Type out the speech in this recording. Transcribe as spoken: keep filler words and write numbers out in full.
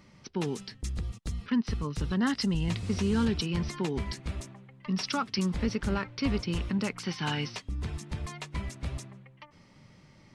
Sport. Principles of anatomy and physiology in sport. Instructing physical activity and exercise.